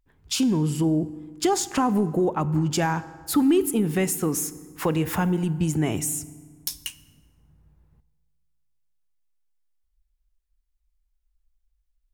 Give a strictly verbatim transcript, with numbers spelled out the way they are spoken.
Chinonso just travel go Abuja to meet investors for their family business.